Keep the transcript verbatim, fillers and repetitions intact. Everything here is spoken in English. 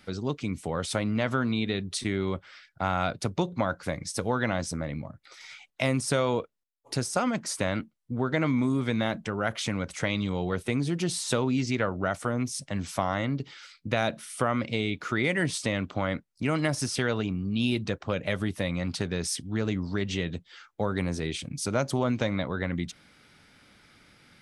was looking for. So I never needed to, uh, to bookmark things, to organize them anymore. And so to some extent, we're going to move in that direction with Trainual, where things are just so easy to reference and find that from a creator's standpoint, you don't necessarily need to put everything into this really rigid organization. So that's one thing that we're going to be